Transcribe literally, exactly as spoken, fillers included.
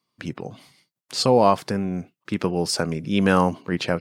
people. So often people will send me an email, reach out